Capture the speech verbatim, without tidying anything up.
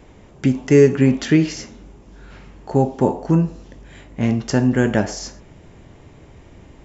Peter Gilchrist, Koh Poh Koon and Chandra Das